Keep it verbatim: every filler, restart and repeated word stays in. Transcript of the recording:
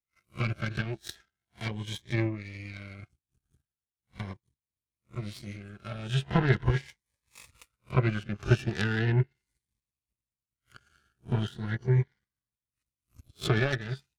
But if I don't, I will just do a, uh, uh, let me see here, uh, just probably a push. Probably just be pushing air in, most likely. So yeah, guys,